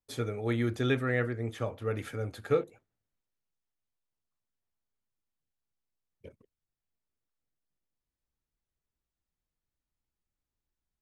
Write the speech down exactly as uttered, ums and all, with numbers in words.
to them, or you were delivering everything chopped, ready for them to cook? Yeah.